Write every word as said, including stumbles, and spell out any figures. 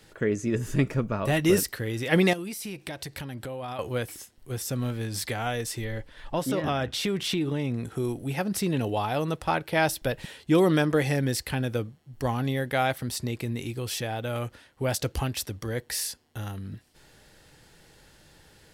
crazy to think about. That but. is crazy. I mean, at least he got to kind of go out with with some of his guys here. Also, yeah. uh, Chiu Chi Ling, who we haven't seen in a while in the podcast, but you'll remember him as kind of the brawnier guy from Snake in the Eagle's Shadow who has to punch the bricks. Um,